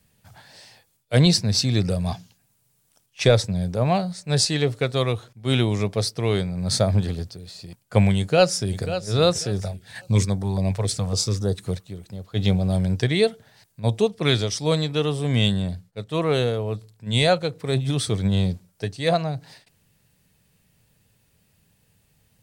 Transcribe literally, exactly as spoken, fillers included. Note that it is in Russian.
Они сносили дома. Частные дома сносили, в которых были уже построены, на самом деле, то есть коммуникации, канализации. Там нужно было нам просто воссоздать в квартирах необходимый нам интерьер. Но тут произошло недоразумение, которое вот ни я как продюсер, ни Татьяна